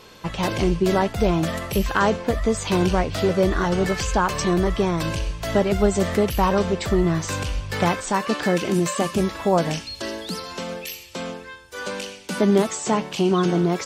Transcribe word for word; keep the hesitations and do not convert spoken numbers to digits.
cat and be like, dang, if I'd put this hand right here then I would have stopped him again. But it was a good battle between us. That sack occurred in the second quarter. The next sack came on the next